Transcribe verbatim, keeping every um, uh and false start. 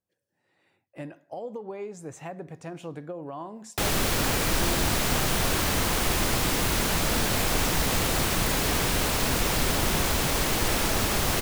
And all the ways this had the potential to go wrong.